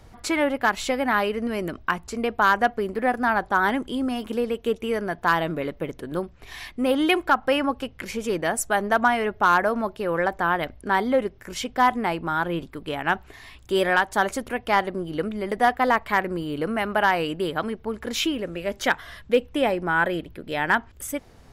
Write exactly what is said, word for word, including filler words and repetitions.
അച്ഛനൊരു കർഷകനായിരുന്നുവെന്നും അച്ഛന്റെ പാത പിന്തുടർന്നാണ് താനും ഈ മേഖലയിലേക്ക് എത്തിയതെന്ന് താരം വെളിപ്പെടുത്തുന്നു. നെല്ലും കപ്പയും ഒക്കെ കൃഷി ചെയ്ത് സ്വന്തമായ ഒരു പാടവുമൊക്കെ ഉള്ള താരം നല്ലൊരു കൃഷിക്കാരനായി മാറിയിരിക്കുകയാണ്. കേരള ചലച്ചിത്ര അക്കാദമിയിലും ലളിതകലാ അക്കാദമിയിലും മെമ്പറായ ഇദ്ദേഹം ഇപ്പോൾ കൃഷിയിലും മികച്ച വ്യക്തിയായി മാറിയിരിക്കുകയാണ്.